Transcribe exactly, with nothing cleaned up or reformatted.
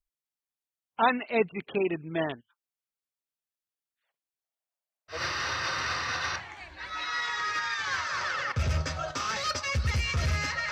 uneducated men.